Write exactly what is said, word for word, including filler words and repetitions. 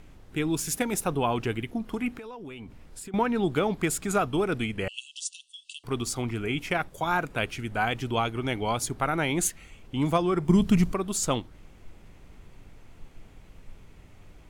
pelo Sistema Estadual de Agricultura e pela U E M. Simone Lugão, pesquisadora do I D E A produção de leite é a quarta atividade do agronegócio paranaense em um valor bruto de produção.